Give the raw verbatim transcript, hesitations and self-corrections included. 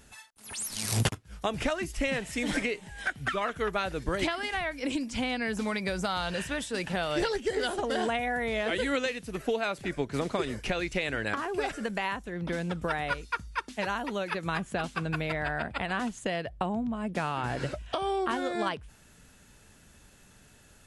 Um, Kelly's tan seems to get darker by the break. Kelly and I are getting tanner as the morning goes on, especially Kelly. Kelly is hilarious. Are you related to the Full House people? Because I'm calling you Kelly Tanner now. I went to the bathroom during the break, and I looked at myself in the mirror, and I said, oh, my God. Oh, I look like